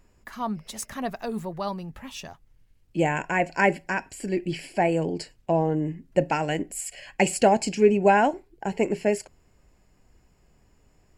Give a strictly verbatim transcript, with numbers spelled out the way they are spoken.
come just kind of overwhelming pressure. Yeah, I've I've absolutely failed on the balance. I started really well. I think the first